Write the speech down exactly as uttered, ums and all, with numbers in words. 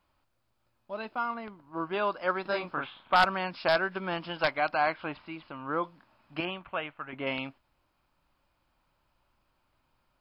Well, they finally revealed everything for Spider-Man Shattered Dimensions. I got to actually see some real gameplay for the game.